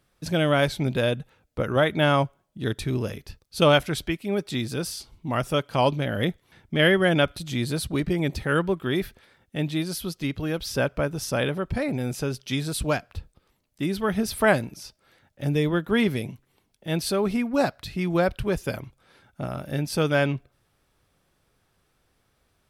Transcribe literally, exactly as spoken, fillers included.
is going to rise from the dead, but right now you're too late. So after speaking with Jesus, Martha called Mary. Mary ran up to Jesus, weeping in terrible grief, and Jesus was deeply upset by the sight of her pain. And it says, Jesus wept. These were his friends, and they were grieving. And so he wept. He wept with them. Uh, and so then